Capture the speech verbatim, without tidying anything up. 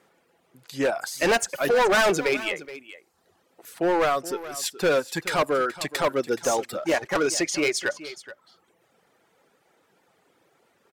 Yes. And that's four I, rounds of eighty-eight. Four rounds, four rounds to, to, to cover to cover, to cover the to delta. Cover, yeah, to cover the yeah, sixty-eight strokes. sixty-eight strokes.